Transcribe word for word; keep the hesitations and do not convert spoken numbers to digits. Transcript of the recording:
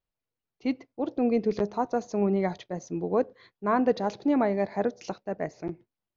Тэд үр дүнгийн төлөө тооцоолсон үнийг авч байсан бөгөөд наандаж албаны маягаар хариуцлагатай байсан.